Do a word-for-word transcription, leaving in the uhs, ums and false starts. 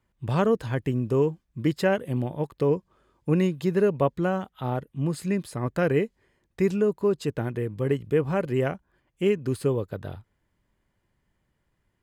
ᱵᱷᱟᱨᱚᱛ ᱦᱟᱹᱴᱤᱧ ᱫᱚ ᱵᱤᱪᱟᱹᱨ ᱮᱢᱚᱜ ᱚᱠᱛᱚ ᱩᱱᱤ ᱜᱤᱫᱽᱨᱟᱹ ᱵᱟᱯᱞᱟ ᱟᱨ ᱢᱩᱥᱞᱤᱢ ᱥᱟᱣᱛᱟ ᱨᱮ ᱛᱤᱨᱞᱟᱹ ᱠᱚ ᱪᱮᱛᱟᱱ ᱨᱮ ᱵᱟᱹᱲᱤᱡ ᱵᱮᱣᱦᱟᱨ ᱨᱮᱭᱟᱜ ᱮ ᱫᱩᱥᱟᱹᱣ ᱟᱠᱟᱫᱟ ᱾